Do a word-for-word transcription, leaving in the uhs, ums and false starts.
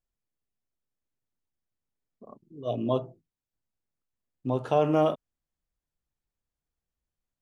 La, ma- makarna